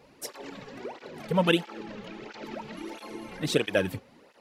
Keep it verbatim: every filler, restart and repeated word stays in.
Come on, buddy. I should have been that if